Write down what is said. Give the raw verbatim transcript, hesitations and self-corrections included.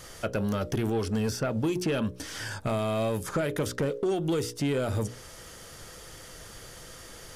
Атомно-тревожные события в Харьковской области.